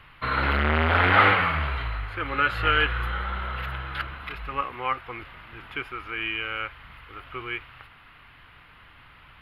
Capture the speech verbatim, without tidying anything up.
Same on this side, just a little mark on the, the tooth of the, uh, of the pulley.